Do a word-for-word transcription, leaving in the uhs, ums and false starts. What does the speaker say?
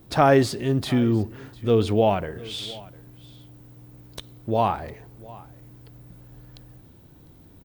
ties into those waters. Why?